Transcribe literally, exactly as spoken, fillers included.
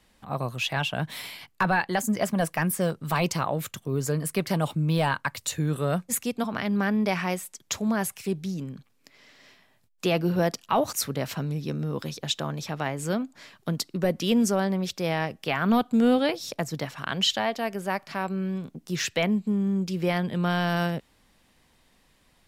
Eure Recherche. Aber lass uns erstmal das Ganze weiter aufdröseln. Es gibt ja noch mehr Akteure. Es geht noch um einen Mann, der heißt Thomas Grebin. Der gehört auch zu der Familie Möhrig, erstaunlicherweise. Und über den soll nämlich der Gernot Möhrig, also der Veranstalter, gesagt haben, die Spenden, die wären immer